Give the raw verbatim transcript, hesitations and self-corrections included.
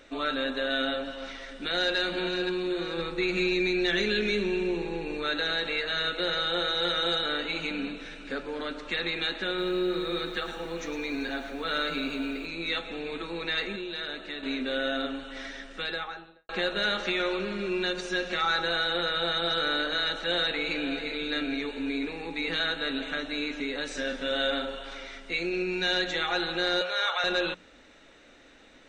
ولدا ما لهم به من علم ولا لآبائهم كبرت كلمة تخرج من أفواههم إن يقولون إلا كذبا فلعلك باخع نفسك على آثارهم إن لم يؤمنوا بهذا الحديث أسفا إنا جعلنا ما على